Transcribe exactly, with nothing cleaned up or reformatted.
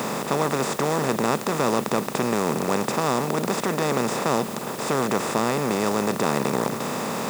However, the storm had not developed up to noon when Tom, with Mister Damon's help, served a fine meal in the dining room.